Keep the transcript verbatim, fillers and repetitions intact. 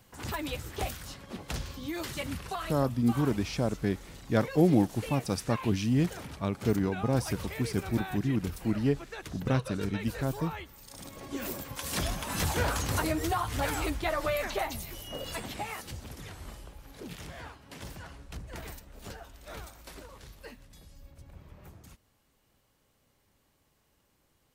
Ca din gură de șarpe, iar omul cu fața stacojie, al cărui obraz se făcuse purpuriu de furie, cu brațele ridicate,